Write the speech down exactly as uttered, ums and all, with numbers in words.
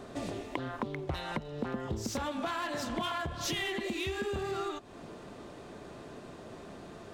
Somebody's watching you.